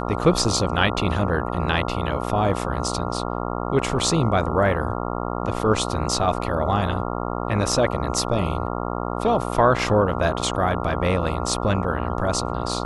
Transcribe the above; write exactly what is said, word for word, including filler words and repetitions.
The eclipses of nineteen hundred and nineteen oh five, for instance, which were seen by the writer, the first in South Carolina and the second in Spain, fell far short of that described by Bailey in splendor and impressiveness.